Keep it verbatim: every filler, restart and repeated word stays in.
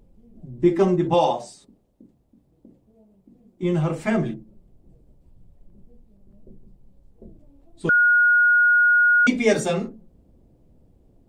become the boss in her family. So Pearson